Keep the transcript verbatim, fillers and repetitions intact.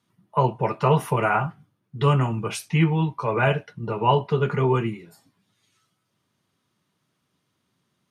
El portal forà dóna a un vestíbul cobert de volta de creueria.